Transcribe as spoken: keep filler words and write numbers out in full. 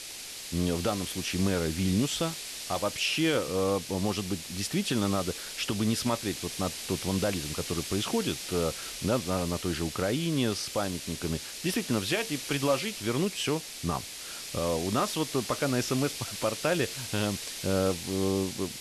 в данном случае мэра Вильнюса. А вообще, может быть, действительно надо, чтобы не смотреть вот на тот вандализм, который происходит, да, на, на той же Украине с памятниками, действительно взять и предложить вернуть все нам. У нас вот пока на эс эм эс-портале